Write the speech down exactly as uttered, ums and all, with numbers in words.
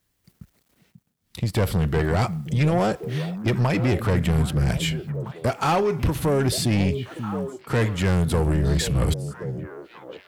He's definitely bigger. I, you know what? It might be a Craig Jones match. I would prefer to see Craig Jones over Yuri Simões.